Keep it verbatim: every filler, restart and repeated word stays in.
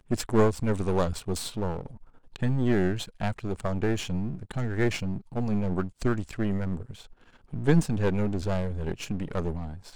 Its growth, nevertheless, was slow. Ten years after the foundation, the congregation only numbered thirty-three members, but Vincent had no desire that it should be otherwise.